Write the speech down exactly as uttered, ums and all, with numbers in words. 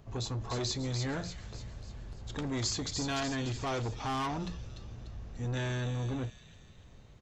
Put some pricing in here. It's going to be sixty-nine ninety-five a pound, and then we're going to